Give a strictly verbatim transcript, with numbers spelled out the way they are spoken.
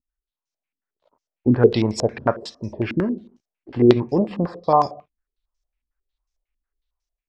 Unter den zerkratzten Tischen kleben unfassbar